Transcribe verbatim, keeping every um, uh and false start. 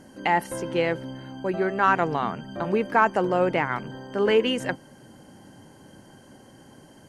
F's to give, well, you're not alone. And we've got the lowdown. The ladies of